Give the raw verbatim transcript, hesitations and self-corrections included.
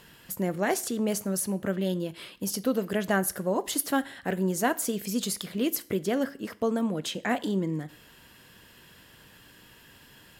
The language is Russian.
местной власти и местного самоуправления, институтов гражданского общества, организаций и физических лиц в пределах их полномочий, а именно